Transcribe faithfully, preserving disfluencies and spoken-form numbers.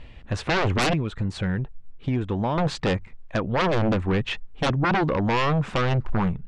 As far as writing was concerned, he used a long stick, at one end of which he had whittled a long, fine point.